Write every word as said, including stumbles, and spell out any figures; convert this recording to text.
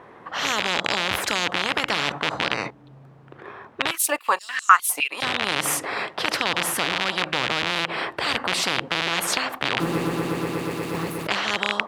هوا آفتابیه به در بخوره. مثل کلاه حصیری هم نیست که تابستان‌های بارانی در گوشه به مصرف بیفته. هوا